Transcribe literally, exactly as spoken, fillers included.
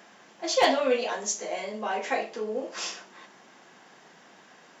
Actually I don't really understand, but I tried to.